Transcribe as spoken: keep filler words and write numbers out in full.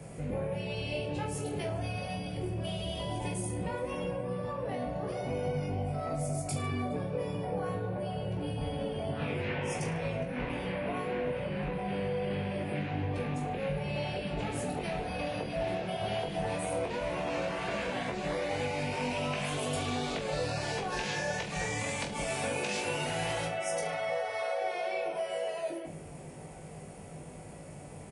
Just believe me, this money will relieve us. Tell me what we need. Tell me what we need. Don't worry, just believe me, this money will relieve us. Stay there.